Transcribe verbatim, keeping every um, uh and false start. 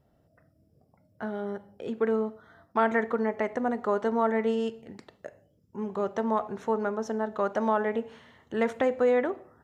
ఆహ్, ఇప్పుడు మాట్లాడుకున్నట్టయితే మనకు Gautam already Gautam four members ఉన్నారు. గౌతమ్ ఆల్రెడీ లెఫ్ట్ అయిపోయాడు.